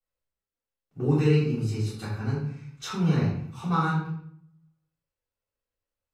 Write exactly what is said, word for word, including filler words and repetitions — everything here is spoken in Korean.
모델의 이미지에 집착하는 청년의 허망한